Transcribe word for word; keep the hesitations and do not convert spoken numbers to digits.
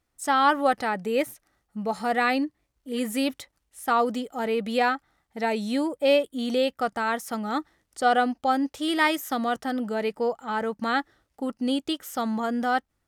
चारवटा देश, Bahrain, Egypt, Saudi Arabia र युएईले कतारसँग चरमपन्थीलाई समर्थन गरेको आरोपमा कूटनीतिक सम्बन्ध